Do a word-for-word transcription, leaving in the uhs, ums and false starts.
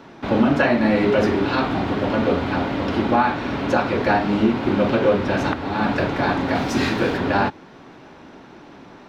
ผมมั่นใจในประสิทธิภาพของคุณนพดลครับผมคิดว่าจากเหตุการณ์นี้คุณนพดลจะสามารถจัดการกับสิ่งที่เกิดขึ้นได้